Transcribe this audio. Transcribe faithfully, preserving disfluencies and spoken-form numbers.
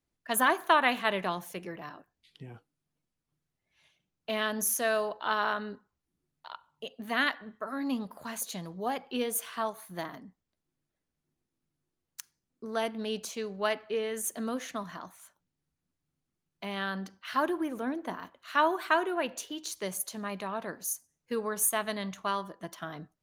'Cause I thought I had it all figured out. Yeah. And so, um, uh, i that burning question, "What is health then?" led me to what is emotional health. And how do we learn that? How how do I teach this to my daughters who were seven and twelve at the time?